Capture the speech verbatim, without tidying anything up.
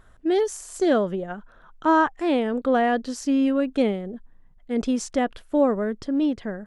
"Miss Sylvia, I am glad to see you again," and he stepped forward to meet her.